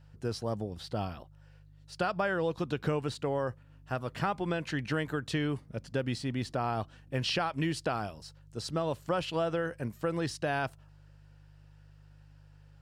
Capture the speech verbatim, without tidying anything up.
this level of style. Stop by your local Tecova store, have a complimentary drink or two, that's W C B style, and shop new styles. The smell of fresh leather and friendly staff